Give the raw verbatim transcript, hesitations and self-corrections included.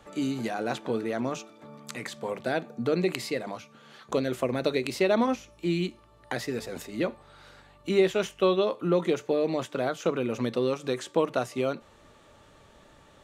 y ya las podríamos exportar donde quisiéramos, con el formato que quisiéramos y así de sencillo. Y eso es todo lo que os puedo mostrar sobre los métodos de exportación